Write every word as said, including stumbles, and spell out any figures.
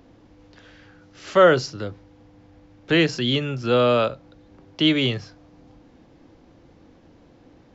First, place in the dividends.